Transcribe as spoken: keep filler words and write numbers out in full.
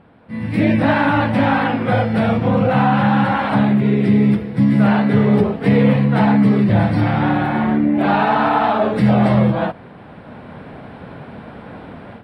Kita akan bertemu lagi. Satu pintaku jangan kau coba.